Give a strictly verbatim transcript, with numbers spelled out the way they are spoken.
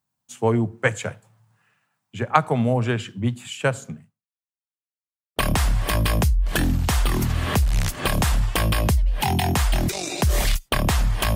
svoju pečať. Že ako môžeš byť šťastný.